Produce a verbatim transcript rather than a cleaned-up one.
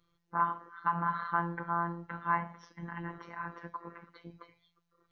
War Ramachandran bereits in einer Theatergruppe tätig?